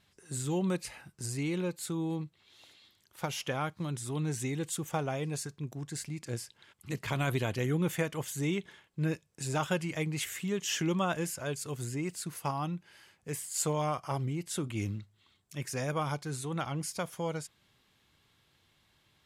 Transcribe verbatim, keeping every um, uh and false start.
so mit Seele zu verstärken und so eine Seele zu verleihen, dass es ein gutes Lied ist. Das kann er wieder. Der Junge fährt auf See. Eine Sache, die eigentlich viel schlimmer ist, als auf See zu fahren, ist zur Armee zu gehen. Ich selber hatte so eine Angst davor, dass